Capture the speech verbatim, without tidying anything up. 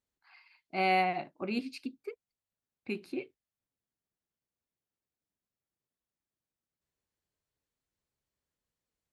Eee, oraya hiç gittin peki?